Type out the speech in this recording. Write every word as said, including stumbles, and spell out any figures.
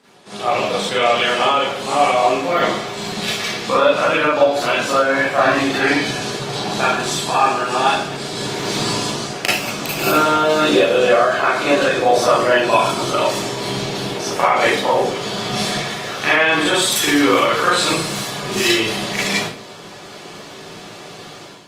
Um, let's go out there, not, not on fire. But I do have bolts in it, so if I need to, I can spot them or not. Uh, yeah, there they are. I can't take the bolts out of the drain box myself. It's a five eighths bolt. And just to uh, christen the